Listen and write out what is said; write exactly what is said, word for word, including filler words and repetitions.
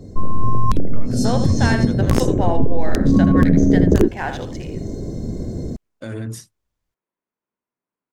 Both sides of the football war suffered extensive casualties. Evet.